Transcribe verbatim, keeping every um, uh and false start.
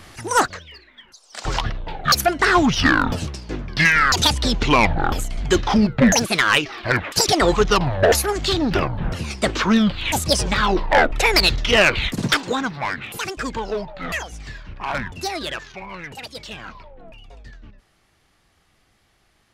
Look! It's from Bowser! The pesky plumbers, the Koopalings and I have taken over the Mushroom Kingdom. The prince is now a permanent guest at one of my seven Koopa hotels. I dare you to find him if you can.